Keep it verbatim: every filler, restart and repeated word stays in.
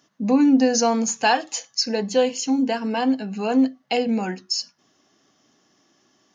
Bundesanstalt sous la direction d'Hermann von Helmholtz.